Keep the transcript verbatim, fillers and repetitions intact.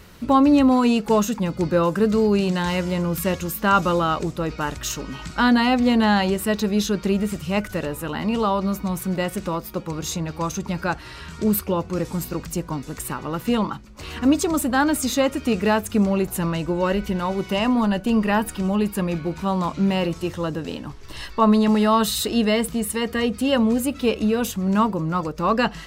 Pominjemo i Košutnjak u Beogradu i najavljenu seču stabala u toj park šumi. A najavljena je seča više od trideset hektara zelenila, odnosno osamdeset posto površine Košutnjaka u sklopu rekonstrukcije kompleksa Avala filma. A mi ćemo se danas išetati gradskim ulicama i govoriti na ovu temu, a na tim gradskim ulicama i bukvalno meriti hladovinu. Pominjemo još i vesti iz sveta I T-a, muzike i još mnogo, mnogo toga,